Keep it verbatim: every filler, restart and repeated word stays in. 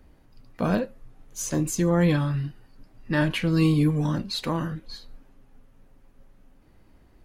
But, since you are young, naturally you want storms.